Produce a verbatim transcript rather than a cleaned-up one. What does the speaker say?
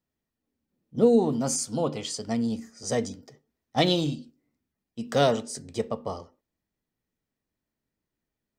Ну, насмотришься на них за день-то. Они и кажутся, где попало.